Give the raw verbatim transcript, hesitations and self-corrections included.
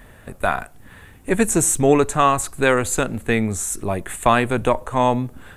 like that. If it's a smaller task, there are certain things like Fiverr dot com